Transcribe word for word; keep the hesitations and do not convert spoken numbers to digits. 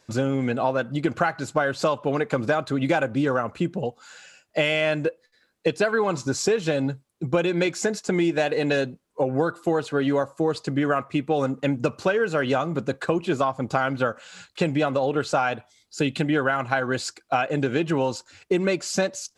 Zoom and all that. You can practice by yourself, but when it comes down to it, you got to be around people. And it's everyone's decision, but it makes sense to me that in a, a workforce where you are forced to be around people, and, and the players are young, but the coaches oftentimes are can be on the older side, so you can be around high risk uh, individuals. It makes sense